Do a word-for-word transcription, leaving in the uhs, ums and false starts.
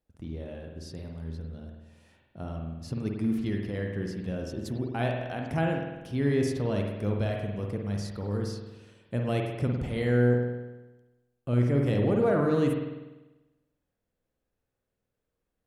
the uh, the Sandlers and the um, some of the goofier characters he does. It's I I'm kind of curious to like go back and look at my scores and like compare. Like, okay, what do I really